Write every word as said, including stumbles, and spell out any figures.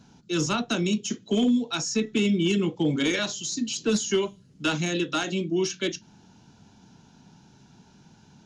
exatamente como a C P M I no Congresso se distanciou da realidade em busca de